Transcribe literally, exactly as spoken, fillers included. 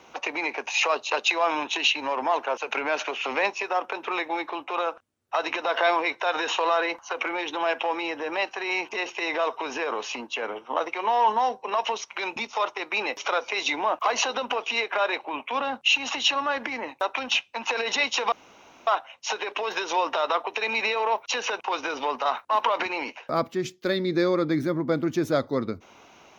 Foarte bine că acei oameni muncesc și normal ca să primească o subvenție, dar pentru legumicultură, adică dacă ai un hectar de solari, să primești numai pe o mie de metri, este egal cu zero, sincer. Adică nu, nu, nu a fost gândit foarte bine, strategic, mă. Hai să dăm pe fiecare cultură și este cel mai bine. Atunci înțelegeai ceva să te poți dezvolta, dar cu trei mii de euro ce să te poți dezvolta? Aproape nimic. Acești trei mii de euro, de exemplu, pentru ce se acordă?